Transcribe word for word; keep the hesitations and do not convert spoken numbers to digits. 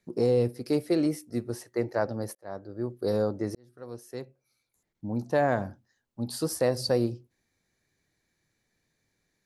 Eh, fiquei feliz de você ter entrado no mestrado, viu. Eh, eu desejo para você muita muito sucesso aí.